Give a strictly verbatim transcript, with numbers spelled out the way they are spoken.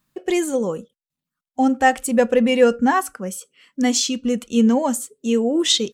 и призлой. Он так тебя проберет насквозь, нащиплет и нос, и уши,